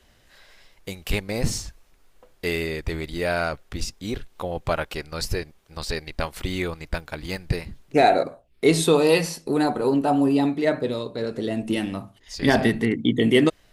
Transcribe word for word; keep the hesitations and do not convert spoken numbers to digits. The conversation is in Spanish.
¿En qué mes eh, debería pues, ir como para que no esté, no sé, ni tan frío ni tan caliente? Claro, eso es una pregunta muy amplia, pero, pero te la entiendo. Sí, Mira, sí. te, te- y te entiendo